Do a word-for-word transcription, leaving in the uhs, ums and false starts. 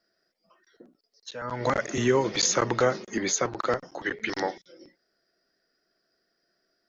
cyangwa iyo bisabwa ibisabwa ku bipimo